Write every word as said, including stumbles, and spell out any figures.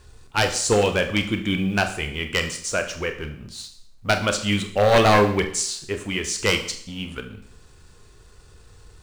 I saw that we could do nothing against such weapons, but must use all our wits if we escaped even.